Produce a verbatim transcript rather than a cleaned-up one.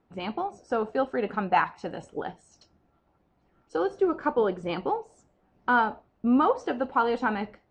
examples, so feel free to come back to this list. So let's do a couple examples. Uh, most of the polyatomic